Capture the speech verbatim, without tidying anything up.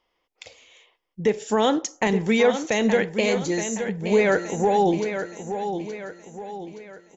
The front and the rear front fender and rear edges fender were edges rolled. Were rolled. Were rolled.